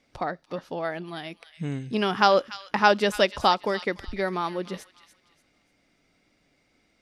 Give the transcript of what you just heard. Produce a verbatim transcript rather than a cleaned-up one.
park before, and like hmm. you know how how just like clockwork your your mom would just